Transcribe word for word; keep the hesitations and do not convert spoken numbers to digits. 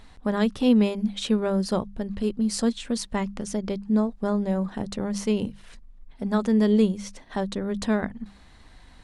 When I came in, she rose up and paid me such respect as I did not well know how to receive, and not in the least how to return.